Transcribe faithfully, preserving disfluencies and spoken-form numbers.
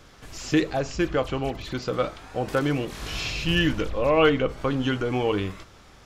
C'est assez perturbant puisque ça va entamer mon shield. Oh, il a pas une gueule d'amour, lui.